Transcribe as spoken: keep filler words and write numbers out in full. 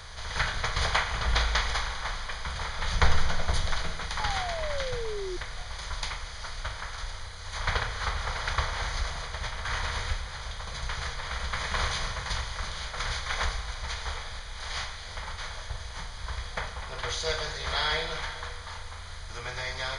seventy-nine, the Menegna